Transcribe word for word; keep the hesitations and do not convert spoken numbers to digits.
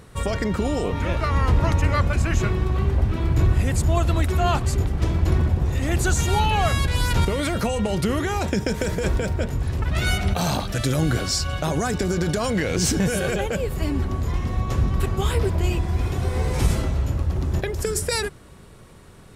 Fucking cool. Duke are approaching our position. It's more than we thought. It's a swarm. Those are called Molduga? Ah, oh, the Dodongas. Oh, right, they're the Dodongas. So many of them. But why would they? I'm so sad.